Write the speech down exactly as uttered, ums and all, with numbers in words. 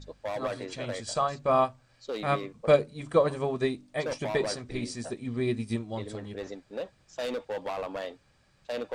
So forward is change the sidebar. So you um, but you've got rid of all the extra so bits and pieces that you really didn't want on your